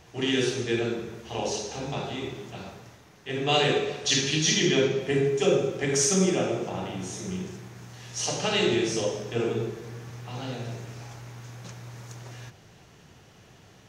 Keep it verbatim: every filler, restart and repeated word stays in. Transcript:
우리의 승대는 바로 석탄막이입니다. 옛말에 지피 죽이면 백전백승이라는 말이 있습니다. 사탄에 대해서 여러분 알아야 합니다.